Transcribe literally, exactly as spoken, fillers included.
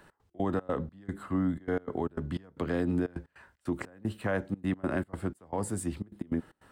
oder Bierkrüge oder Bierbrände, so Kleinigkeiten, die man einfach für zu Hause sich mitnehmen